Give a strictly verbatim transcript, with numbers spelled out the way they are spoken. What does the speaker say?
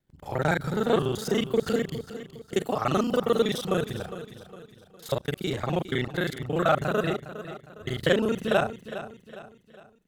ଭଡ଼ା ଘରର ରୋଷେଇ କୋଠରୀଟି ଏକ ଆନନ୍ଦପ୍ରଦ ବିସ୍ମୟ ଥିଲା। ସତେକି ଏହା ମୋ ପିଣ୍ଟରେଷ୍ଟ ବୋର୍ଡ ଆଧାରରେ ଡିଜାଇନ୍ ହୋଇଥିଲା।